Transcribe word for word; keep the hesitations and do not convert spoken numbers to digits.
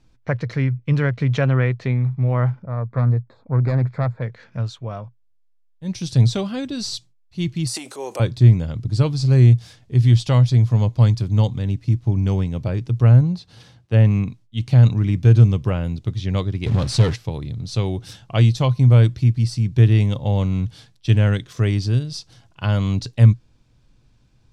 practically indirectly generating more uh, branded organic traffic as well. Interesting. So how does P P C go about doing that? Because obviously, if you're starting from a point of not many people knowing about the brand, then you can't really bid on the brand because you're not going to get much search volume. So are you talking about P P C bidding on generic phrases and em-